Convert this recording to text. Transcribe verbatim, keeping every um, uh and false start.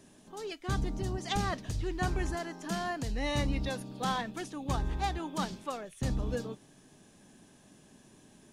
All you got to do is add two numbers at a time, and then you just climb. First a one and a one for a simple little